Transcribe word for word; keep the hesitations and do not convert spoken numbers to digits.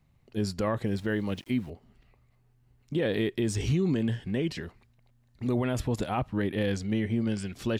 It's dark and it's very much evil. Yeah, it is human nature, but we're not supposed to operate as mere humans in flesh